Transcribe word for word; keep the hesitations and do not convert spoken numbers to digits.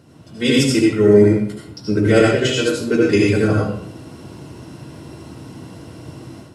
Weeds keep growing, and the garbage has to be taken out.